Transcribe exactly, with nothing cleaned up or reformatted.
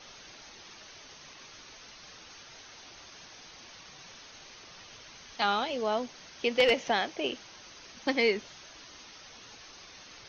Ay, wow, qué interesante. Pues,